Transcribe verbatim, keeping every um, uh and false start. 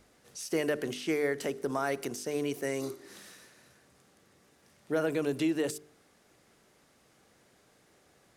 stand up and share, take the mic and say anything. Rather, I'm going to do this